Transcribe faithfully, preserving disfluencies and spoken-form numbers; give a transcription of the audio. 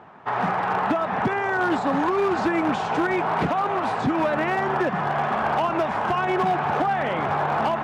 The Bears' losing streak comes to an end on the final play of